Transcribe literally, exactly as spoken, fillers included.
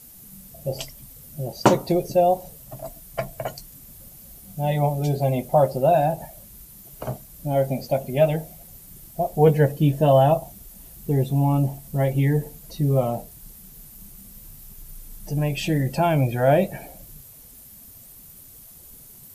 just it'll stick to itself. Now you won't lose any parts of that. Now everything's stuck together. Oh, Woodruff key fell out. There's one right here to uh, to make sure your timing's right.